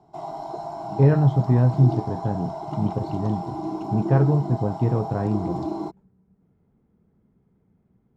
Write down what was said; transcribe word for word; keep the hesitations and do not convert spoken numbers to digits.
Era una sociedad sin secretario, ni presidente, ni cargos de cualquier otra índole.